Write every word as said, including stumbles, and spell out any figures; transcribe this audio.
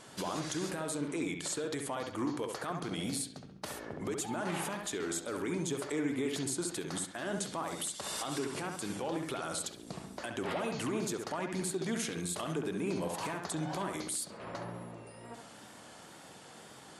One two thousand eight certified group of companies which manufactures a range of irrigation systems and pipes under Captain Polyplast and a wide range of piping solutions under the name of Captain Pipes.